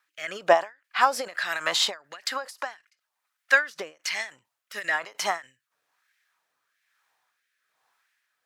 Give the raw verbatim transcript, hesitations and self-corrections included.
Any better? Housing economists share what to expect. Thursday at ten. Tonight at ten.